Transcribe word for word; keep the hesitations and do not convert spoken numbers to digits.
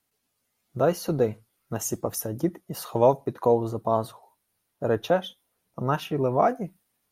— Дай сюди, — насіпався дід і сховав підкову за пазуху. — Речеш, на нашій леваді?